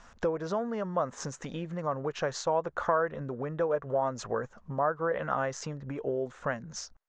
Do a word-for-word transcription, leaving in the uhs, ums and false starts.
Though it is only a month since the evening on which I saw the card in the window at Wandsworth, Margaret and I seem to be old friends.